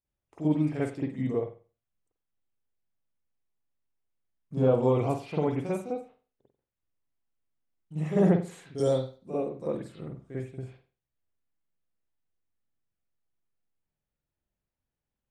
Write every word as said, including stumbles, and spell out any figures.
Sprudelt heftig über. Jawohl, hast du schon mal getestet? Ja, da, da liegt's schon richtig.